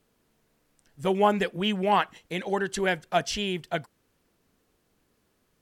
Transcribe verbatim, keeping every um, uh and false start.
the one that we want in order to have achieved a